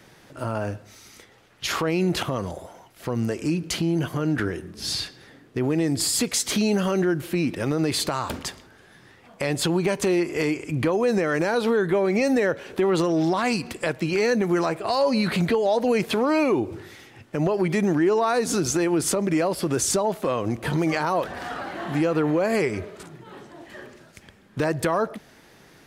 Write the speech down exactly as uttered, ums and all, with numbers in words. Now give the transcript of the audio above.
uh, train tunnel from the eighteen hundreds. They went in sixteen hundred feet, and then they stopped. And so we got to uh, go in there, and as we were going in there, there was a light at the end, and we were like, oh, you can go all the way through. And what we didn't realize is it was somebody else with a cell phone coming out the other way. That dark